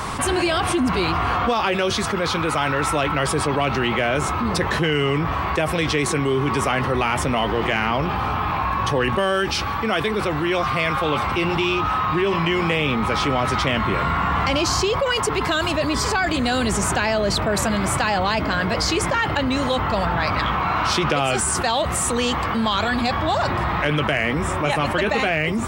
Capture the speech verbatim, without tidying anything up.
Some of the options be? Well, I know she's commissioned designers like Narciso Rodriguez, mm. Tacoon, definitely Jason Wu, who designed her last inaugural gown, Tory Burch. You know, I think there's a real handful of indie, real new names that she wants to champion. And is she going to become even, I mean, she's already known as a stylish person and a style icon, but she's got a new look going right now. She does. It's a svelte, sleek, modern, hip look. And the bangs. Let's yeah, not forget the, bang- the bangs.